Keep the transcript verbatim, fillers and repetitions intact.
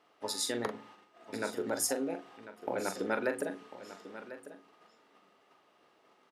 posicionen en la primera celda o en la primera letra o en la primera letra